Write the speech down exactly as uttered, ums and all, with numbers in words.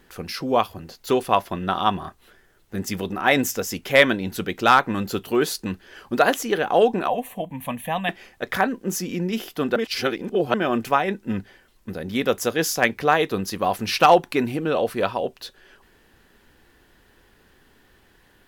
von Schuach und Zophar von Naama. Denn sie wurden eins, dass sie kämen, ihn zu beklagen und zu trösten. Und als sie ihre Augen aufhoben von ferne, erkannten sie ihn nicht und schrien und weinten. Und ein jeder zerriss sein Kleid, und sie warfen Staub gen Himmel auf ihr Haupt.